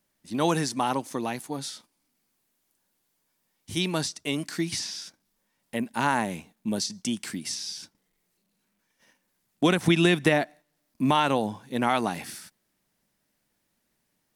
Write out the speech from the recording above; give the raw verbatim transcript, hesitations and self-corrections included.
You know what his model for life was? He must increase and I must decrease. What if we lived that model in our life?